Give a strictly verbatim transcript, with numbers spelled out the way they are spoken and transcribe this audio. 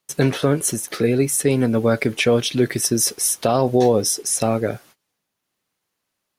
This influence is clearly seen in the work of George Lucas's "Star Wars" saga.